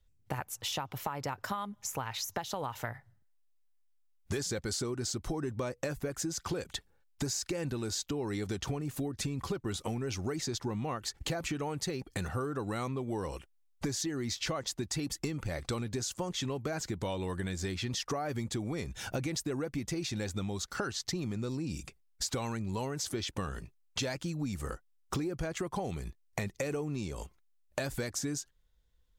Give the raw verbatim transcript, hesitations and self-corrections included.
That's shopify.com slash special offer. This episode is supported by F X's Clipped, the scandalous story of the twenty fourteen Clippers owner's racist remarks captured on tape and heard around the world. The series charts the tape's impact on a dysfunctional basketball organization striving to win against their reputation as the most cursed team in the league. Starring Lawrence Fishburne, Jackie Weaver, Cleopatra Coleman, and Ed O'Neill. F X's